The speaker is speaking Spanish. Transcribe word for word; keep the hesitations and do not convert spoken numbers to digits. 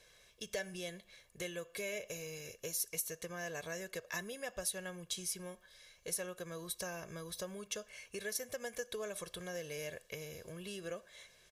y también de lo que eh, es este tema de la radio, que a mí me apasiona muchísimo, es algo que me gusta, me gusta mucho, y recientemente tuve la fortuna de leer eh, un libro